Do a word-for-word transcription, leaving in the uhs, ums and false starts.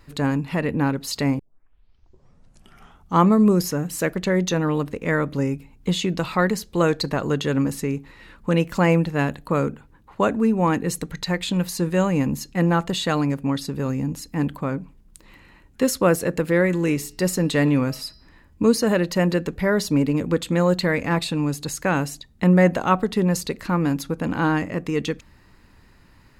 done had it not abstained. Amr Moussa, Secretary General of the Arab League, issued the hardest blow to that legitimacy when he claimed that, quote, what we want is the protection of civilians and not the shelling of more civilians, end quote. This was, at the very least, disingenuous. Moussa had attended the Paris meeting at which military action was discussed and made the opportunistic comments with an eye at the Egyptian.